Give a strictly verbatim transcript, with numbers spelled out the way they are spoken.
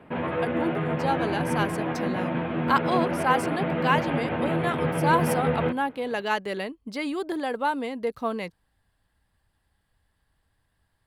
अटूट ऊर्जावला शासक छलाह आ ओ शासनक काजमे ओहिना उत्साहसँ अपनाकेँ लगा देलनि जे युद्ध लड़बामे देखौने।